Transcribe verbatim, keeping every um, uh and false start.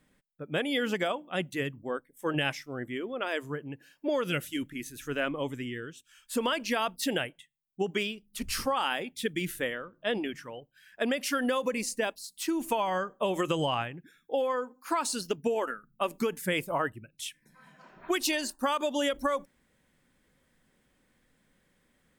But many years ago, I did work for National Review, and I have written more than a few pieces for them over the years. So my job tonight will be to try to be fair and neutral and make sure nobody steps too far over the line or crosses the border of good faith argument, which is probably appropriate.